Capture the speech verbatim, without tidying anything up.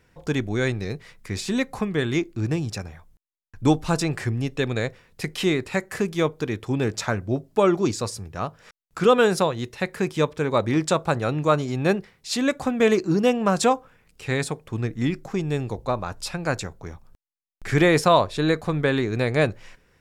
들이 모여있는 그 실리콘밸리 은행이잖아요. 높아진 금리 때문에 특히 테크 기업들이 돈을 잘 못 벌고 있었습니다. 그러면서 이 테크 기업들과 밀접한 연관이 있는 실리콘밸리 은행마저 계속 돈을 잃고 있는 것과 마찬가지였고요. 그래서 실리콘밸리 은행은